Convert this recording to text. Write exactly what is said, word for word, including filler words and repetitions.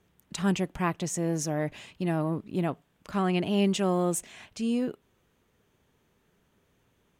tantric practices or, you know, you know, calling in angels. Do you,